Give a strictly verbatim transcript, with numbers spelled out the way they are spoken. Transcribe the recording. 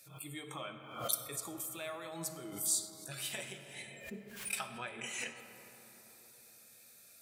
I'll give you a poem. It's called Flareon's Moves. Okay. Can't wait.